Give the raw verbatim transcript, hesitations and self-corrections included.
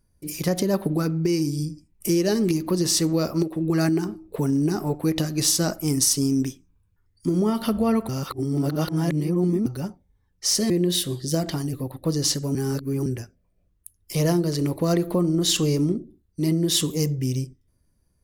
etatera kugwa bbeeyi era ng'ekozesebwa mu kugulana kwonna okwetaagisa ensimbi. Mu mwaka gwa lukaga ssente ennusu zaatandika okukozesebwa mu Uganda era nga zino kwaliko nnusu emu n'ennusu ebbiri.